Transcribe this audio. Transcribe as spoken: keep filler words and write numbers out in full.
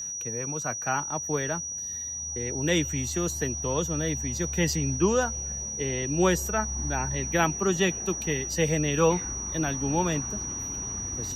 que vemos acá afuera, eh, un edificio ostentoso, un edificio que sin duda eh, muestra la, el gran proyecto que se generó en algún momento. Pues